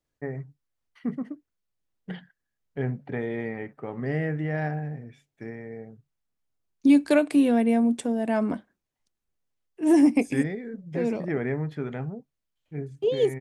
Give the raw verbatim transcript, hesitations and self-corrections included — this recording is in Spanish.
Eh, Entre comedia, este, Yo creo que llevaría mucho drama. sí, yo es que Pero llevaría mucho drama. sí, Este,